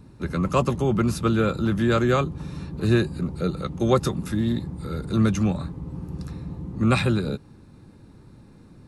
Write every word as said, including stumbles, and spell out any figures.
لكن نقاط القوة بالنسبة لفياريال هي قوتهم في المجموعة من ناحية